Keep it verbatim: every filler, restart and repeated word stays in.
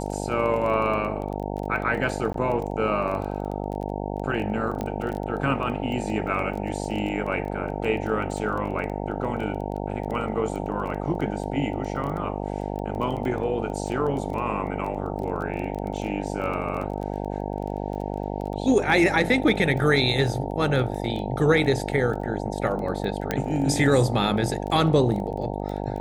So, uh, I, I guess they're both, uh, pretty ner- they're, they're kind of uneasy about it. And you see, like, uh, Daedra and Zero, like, they're going to, I think one of them goes to the door, like, who could this be? Who's showing up? And lo and behold, it's Cyril's mom in all her glory. And she's, uh... who I, I think we can agree is one of the greatest characters in Star Wars history. Cyril's mom is unbelievable.